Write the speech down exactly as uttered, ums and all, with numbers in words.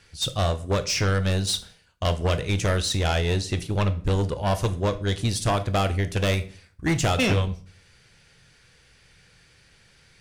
of what SHRM is, of what H R C I is. If you want to build off of what Ricky's talked about here today, reach out hmm. to him.